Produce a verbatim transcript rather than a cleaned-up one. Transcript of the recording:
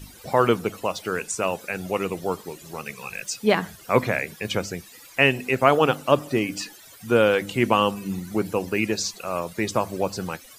part of the cluster itself and what are the workloads running on it. Yeah. Okay, interesting. And if I want to update the K-bomb with the latest uh, based off of what's in my